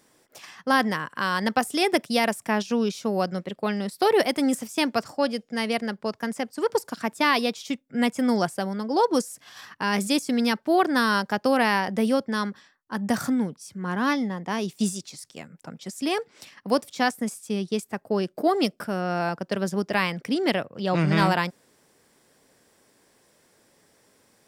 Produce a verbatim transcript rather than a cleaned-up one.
Ладно, а напоследок я расскажу еще одну прикольную историю. Это не совсем подходит, наверное, под концепцию выпуска, хотя я чуть-чуть натянула сову на глобус. А, Здесь у меня порно, которое дает нам отдохнуть морально, да, и физически в том числе. Вот, в частности, есть такой комик, э, которого зовут Райан Кример, я упоминала Мгм. ранее.